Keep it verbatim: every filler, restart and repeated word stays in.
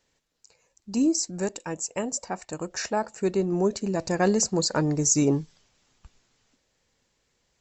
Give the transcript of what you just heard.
Dies wird als ernsthafter Rückschlag für den Multilateralismus angesehen.